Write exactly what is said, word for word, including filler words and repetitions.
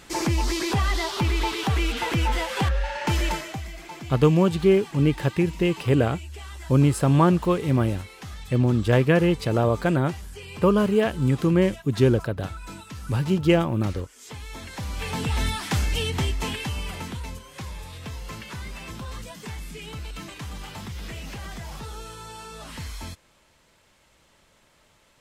ᱟᱫᱚ ᱢᱚᱸᱡᱽ ᱜᱮ ᱩᱱᱤ ᱠᱷᱟᱹᱛᱤᱨ ᱛᱮ ᱠᱷᱮᱞᱟ ᱩᱱᱤ ᱥᱚᱢᱢᱟᱱ ᱠᱚ ᱮᱢᱟᱭᱟ ᱮᱢᱚᱱ ᱡᱟᱭᱜᱟ ᱨᱮ ᱪᱟᱞᱟᱣ ᱟᱠᱟᱱᱟ ᱴᱚᱞᱟ ᱨᱮᱭᱟᱜ ᱧᱩᱛᱩᱢᱮ ᱩᱡᱡᱚᱞ ᱟᱠᱟᱫᱟ᱾ ᱵᱷᱟᱹᱜᱤ ᱜᱮᱭᱟ ᱚᱱᱟ ᱫᱚ᱾